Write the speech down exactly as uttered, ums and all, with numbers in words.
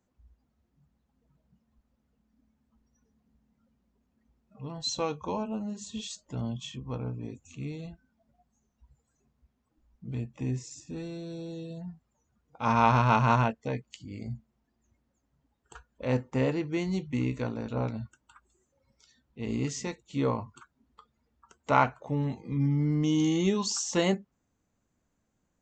Lançou agora nesse instante. Bora ver aqui. B T C. Ah, tá aqui. Ether e B N B, galera, olha. É esse aqui, ó. Tá com mil cento